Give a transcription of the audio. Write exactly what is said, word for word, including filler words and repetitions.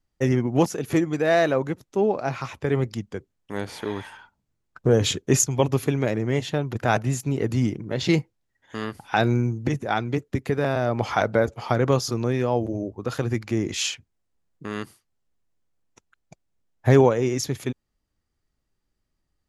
يعني بص، الفيلم ده لو جبته هحترمك جدا. ماشي قول. ماشي. اسم برضه فيلم انيميشن بتاع ديزني قديم، ماشي. مم. عن بيت عن بنت كده مح... بقت محاربة صينية ودخلت الجيش. مم. هو ايه اسم الفيلم؟